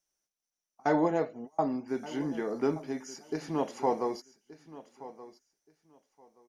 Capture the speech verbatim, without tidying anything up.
I would have won the Junior Olympics if not for those.